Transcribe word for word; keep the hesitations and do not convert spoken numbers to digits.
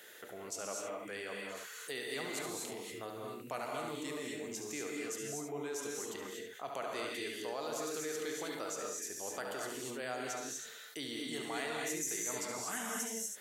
comenzar a pedir. Eh, digamos como que no, para mí no tiene ningún sentido y es muy molesto porque aparte de que todas las historias que cuentas se, se nota que son reales y, y el maestro insiste, digamos como, ay,